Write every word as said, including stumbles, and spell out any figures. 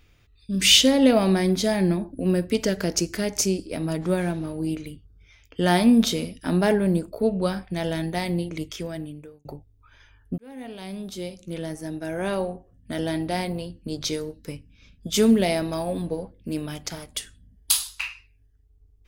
Mshale wa manjano umepita katikati ya maduara mawili. La nje ambalo ni kubwa na la ndani likiwa ni ndogo. Duara la nje ni la zambarau na la ndani ni jeupe. Jumla ya maumbo ni matatu.